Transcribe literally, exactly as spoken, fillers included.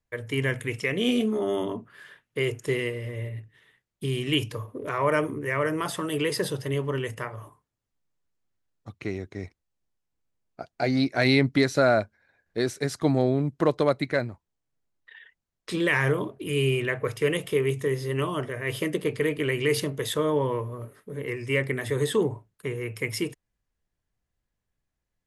convertir al cristianismo, este, y listo. Ahora, de ahora en más son una iglesia sostenida por el Estado. Ok, ok. A- Ahí, ahí empieza, es, es como un proto-Vaticano. Claro, y la cuestión es que, viste, dice, no, la- hay gente que cree que la iglesia empezó el día que nació Jesús, que, que existe